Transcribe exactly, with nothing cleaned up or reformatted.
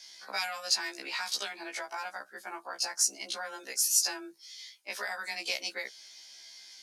about it all the time, that we have to learn how to drop out of our prefrontal cortex and into our limbic system if we're ever going to get any great